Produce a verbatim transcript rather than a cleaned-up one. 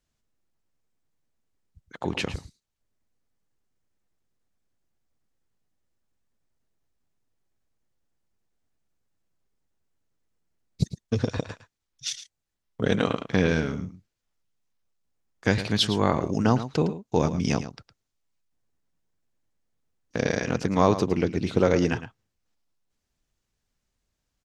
Escucho. Bueno, eh, cada vez que me subo a un auto o a mi auto. Eh, no tengo auto por lo que elijo la gallina.